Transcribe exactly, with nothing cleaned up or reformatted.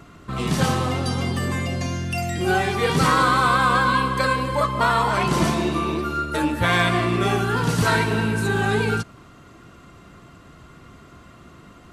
Người Việt Nam cân quốc bao anh hùng, từng khen nữ danh dưới